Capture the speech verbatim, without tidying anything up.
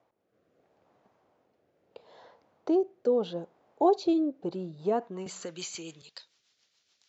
Ты тоже очень приятный собеседник.